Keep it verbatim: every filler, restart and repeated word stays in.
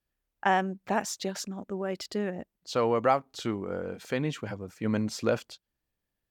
And that's just not the way to do it. So we're about to uh, finish. We have a few minutes left.